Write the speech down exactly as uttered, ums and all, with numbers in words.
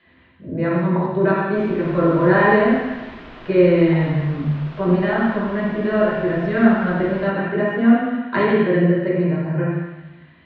digamos, son posturas físicas, corporales, que combinadas con un estilo de respiración, una técnica de respiración, hay diferentes técnicas de respiración.